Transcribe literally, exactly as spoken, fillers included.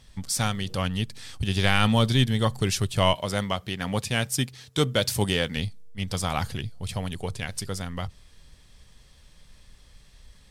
számít annyit, hogy egy Real Madrid, még akkor is, hogyha az Mbappé nem ott játszik, többet fog érni, mint az Al-Ahly, hogyha mondjuk ott játszik az Mbappé.